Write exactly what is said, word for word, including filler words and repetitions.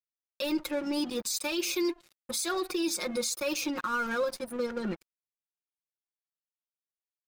intermediate station, facilities at the station are relatively limited.